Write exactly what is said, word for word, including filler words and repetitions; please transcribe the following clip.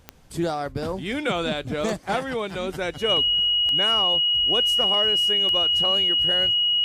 two dollar bill. You know that joke. Everyone knows that joke. Now, what's the hardest thing about telling your parents